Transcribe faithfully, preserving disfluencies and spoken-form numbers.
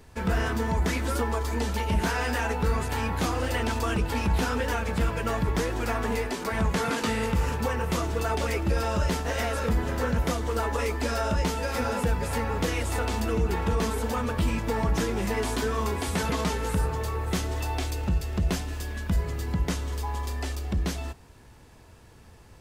More reefers, so my crew getting high. Now the girls keep calling and the money keep coming. I be jumping off the bridge, but I'ma hit the ground running. When the fuck will I wake up? I ask them, when the fuck will I wake up? Cause every single day is something new to do. So I'ma keep on dreaming his snooze.